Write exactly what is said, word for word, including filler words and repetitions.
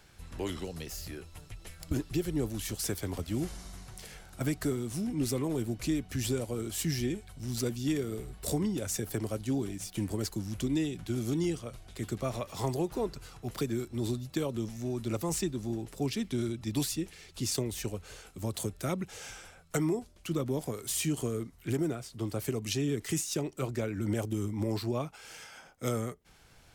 Bonjour messieurs. Bienvenue à vous sur C F M Radio. Avec euh, vous, nous allons évoquer plusieurs euh, sujets. Vous aviez euh, promis à C F M Radio, et c'est une promesse que vous tenez, de venir quelque part rendre compte auprès de nos auditeurs de, vos, de l'avancée de vos projets, de, des dossiers qui sont sur votre table. Un mot tout d'abord sur euh, les menaces dont a fait l'objet Christian Heurgal, le maire de Montjoie. Euh,